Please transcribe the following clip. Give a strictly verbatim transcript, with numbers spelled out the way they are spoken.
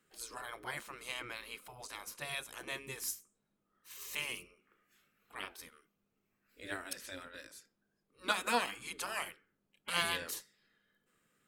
is running away from him, and he falls downstairs, and then this thing grabs him. You don't really see what it is. No, no, you don't. And yeah.